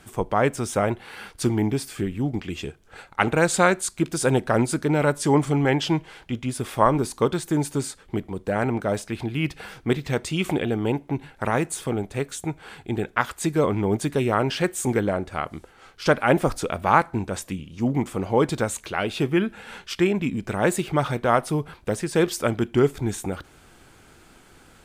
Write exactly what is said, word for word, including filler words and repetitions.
vorbei zu sein, zumindest für Jugendliche. Andererseits gibt es eine ganze Generation von Menschen, die diese Form des Gottesdienstes mit modernem geistlichen Lied, meditativen Elementen, reizvollen Texten in den achtziger und neunziger Jahren schätzen gelernt haben. Statt einfach zu erwarten, dass die Jugend von heute das Gleiche will, stehen die Ü dreißig Macher dazu, dass sie selbst ein Bedürfnis nach